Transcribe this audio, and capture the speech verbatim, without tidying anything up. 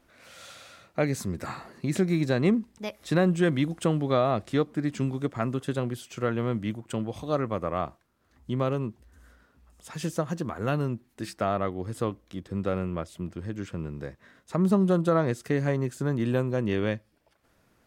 알겠습니다. 이슬기 기자님. 네. 지난주에 미국 정부가 기업들이 중국에 반도체 장비 수출하려면 미국 정부 허가를 받아라. 이 말은 사실상 하지 말라는 뜻이다라고 해석이 된다는 말씀도 해주셨는데 삼성전자랑 에스케이하이닉스는 일 년간 예외?